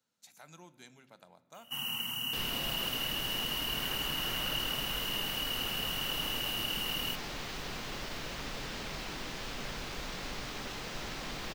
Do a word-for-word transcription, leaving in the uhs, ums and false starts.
재단으로 뇌물 받아왔다.